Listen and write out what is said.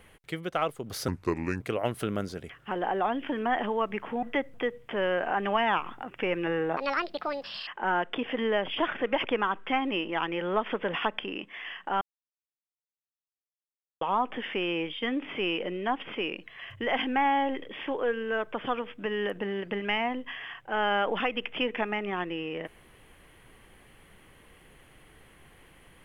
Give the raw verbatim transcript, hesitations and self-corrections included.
كيف بتعرفوا بالسنترلينك العنف المنزلي؟ هلا العنف الم... هو بيكون عدة انواع في من ال... العنف بيكون آه كيف الشخص بيحكي مع الثاني، يعني اللفظ الحكي آه العاطفي، الجنسي، النفسي، الإهمال، سوء التصرف بال... بال... بالمال، آه وهيدي كتير كمان يعني